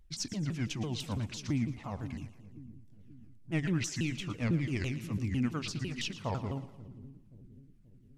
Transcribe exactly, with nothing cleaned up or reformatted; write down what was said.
individuals from extreme poverty. Megan received her M B A from the University of Chicago